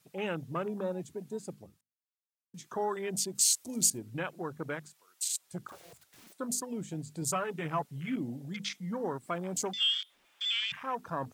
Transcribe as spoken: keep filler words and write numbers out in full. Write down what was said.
and money management discipline. Corient's exclusive network of experts to craft custom solutions designed to help you reach your financial. How complex?